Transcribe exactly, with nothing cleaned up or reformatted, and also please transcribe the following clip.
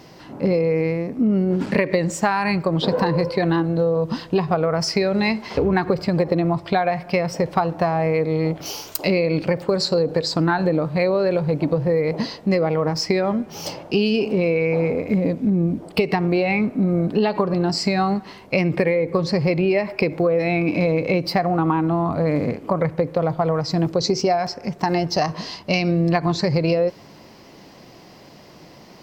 Eh, repensar en cómo se están gestionando las valoraciones. Una cuestión que tenemos clara es que hace falta el, el refuerzo de personal de los E V O, de los equipos de, de valoración, y eh, eh, que también la coordinación entre consejerías que pueden eh, echar una mano eh, con respecto a las valoraciones, pues si ya están hechas en la consejería de